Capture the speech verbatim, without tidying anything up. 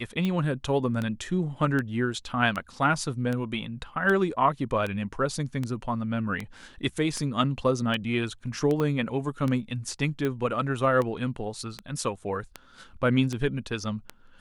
if anyone had told them that in two hundred years' time a class of men would be entirely occupied in impressing things upon the memory, effacing unpleasant ideas, controlling and overcoming instinctive but undesirable impulses, and so forth, by means of hypnotism,